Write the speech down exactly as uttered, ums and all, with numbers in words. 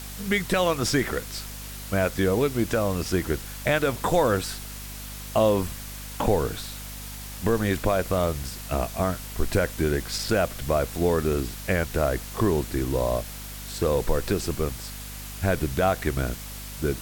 I wouldn't be telling the secrets, Matthew. I wouldn't be telling the secrets. And of course, of course, Burmese pythons uh, aren't protected except by Florida's anti-cruelty law. So participants had to document that